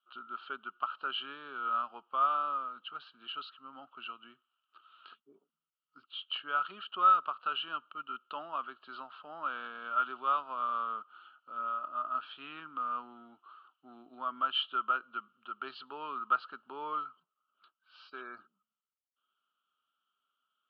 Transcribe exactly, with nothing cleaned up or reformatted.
le fait de partager euh, un repas, tu vois, c'est des choses qui me manquent aujourd'hui. Tu, tu arrives, toi, à partager un peu de temps avec tes enfants et aller voir euh, euh, un, un film euh, ou, ou, ou un match de, ba- de, de baseball, de basketball? C'est...